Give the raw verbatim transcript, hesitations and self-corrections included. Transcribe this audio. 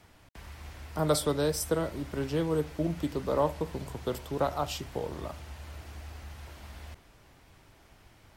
Alla sua destra il pregevole pulpito barocco con copertura a cipolla.